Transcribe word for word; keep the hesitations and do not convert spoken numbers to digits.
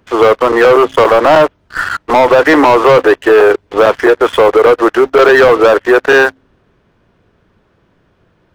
ذاتاً یاد سالانه است. ما بقی مازاده که ظرفیت صادرات وجود داره یا ظرفیت